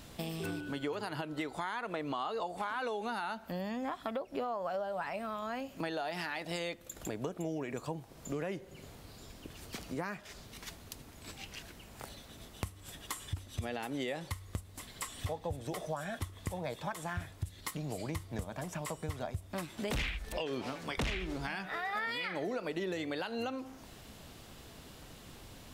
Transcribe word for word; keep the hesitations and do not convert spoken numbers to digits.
À. Mày vẽ thành hình chìa khóa rồi mày mở cái ổ khóa luôn á hả? Ừ, đó, thôi đút vô quậy quậy quậy thôi. Mày lợi hại thiệt. Mày bớt ngu lại được không? Đưa đây. Ra. Mày làm gì á? Có công giũa khóa, có ngày thoát ra. Đi ngủ đi, nửa tháng sau tao kêu dậy. Ừ, đi. Ừ, mày ừ hả? À. Mày nghe ngủ là mày đi liền, mày lanh lắm.